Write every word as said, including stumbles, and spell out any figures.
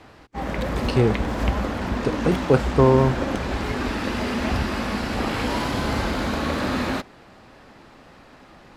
Que te he puesto.